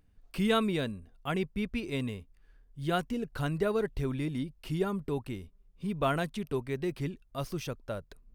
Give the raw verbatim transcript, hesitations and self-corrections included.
खियामियन आणि पीपीएने यांतील खांद्यावर ठेवलेली खियाम टोके ही बाणाची टोके देखील असू शकतात.